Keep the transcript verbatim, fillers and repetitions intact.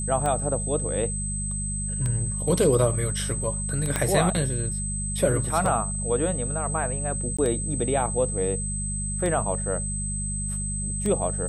然后还有它的火腿。嗯，火腿我倒没有吃过，但那个海鲜饭是确实不错。你尝尝，我觉得你们那儿卖的应该不贵，伊比利亚火腿非常好吃，巨好吃。